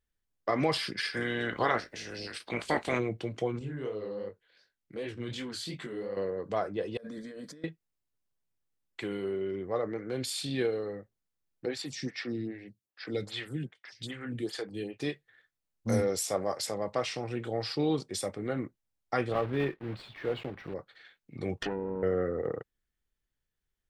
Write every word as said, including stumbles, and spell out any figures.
Bah, moi, je je voilà, je je je comprends ton ton point de vue, heu, mais je me dis aussi que, heu, bah, il y a il y a des vérités que voilà, même même si, heu, même si tu tu tu la divulgues, tu divulgues cette vérité, Oui, heu, ça va ça va pas changer grand-chose et ça peut même aggraver une situation, tu vois? Donc heu,